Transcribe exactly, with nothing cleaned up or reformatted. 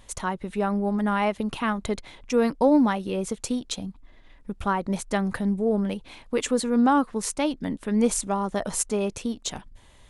type of young woman I have encountered during all my years of teaching," replied Miss Duncan warmly, which was a remarkable statement from this rather austere teacher.